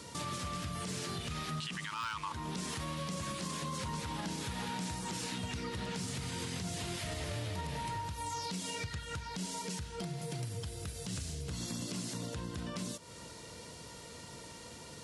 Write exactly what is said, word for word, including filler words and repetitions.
Keeping an eye on them.